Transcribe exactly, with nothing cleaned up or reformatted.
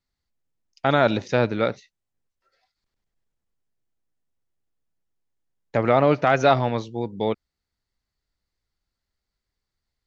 انا الفتها دلوقتي. طب لو انا قلت عايز قهوه مظبوط بقول.